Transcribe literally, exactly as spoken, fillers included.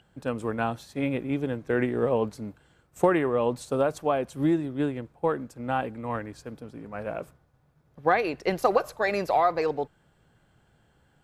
symptoms. We're now seeing it even in thirty-year-olds and forty-year-olds. So that's why it's really, really important to not ignore any symptoms that you might have. Right. And so what screenings are available?